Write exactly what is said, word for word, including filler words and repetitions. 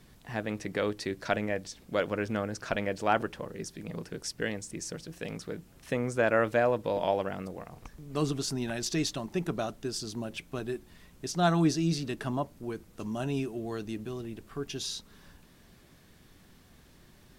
having to go to cutting-edge, what, what is known as cutting-edge laboratories, being able to experience these sorts of things with things that are available all around the world. Those of us in the United States don't think about this as much, but it, it's not always easy to come up with the money or the ability to purchase